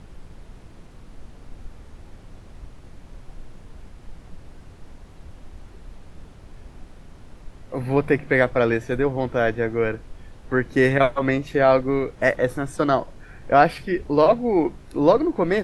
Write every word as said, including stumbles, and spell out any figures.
Eu vou ter que pegar pra ler, você deu vontade agora. Porque realmente é algo. É, é sensacional. Eu acho que logo, logo no começo.